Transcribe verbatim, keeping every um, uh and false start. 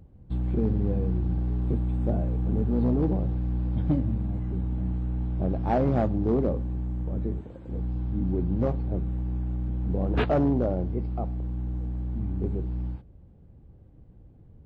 Surely I am fifty-five, and it was all over. And I have no doubt what it, that he would not have gone under and hit up if it